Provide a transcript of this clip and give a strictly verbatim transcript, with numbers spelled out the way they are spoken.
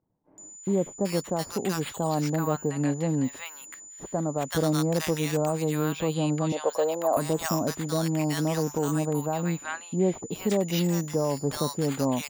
I od tego czasu uzyskała negatywny wynik. Stanowa premier powiedziała, że jej poziom zaniepokojenia obecną epidemią w Nowej Południowej Walii jest średni do wysokiego.